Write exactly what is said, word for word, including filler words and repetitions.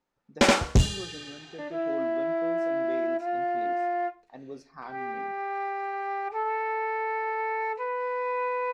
The hammer was invented to hold wimples and veils in place, and was handmade.